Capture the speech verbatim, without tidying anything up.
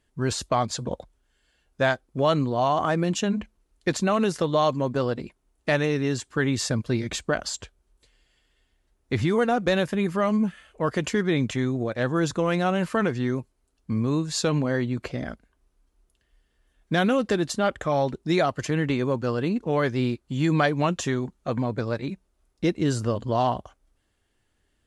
responsible. That one law I mentioned, it's known as the law of mobility, and it is pretty simply expressed. If you are not benefiting from or contributing to whatever is going on in front of you, move somewhere you can. Now note that it's not called the opportunity of mobility or the you might want to of mobility. It is the law.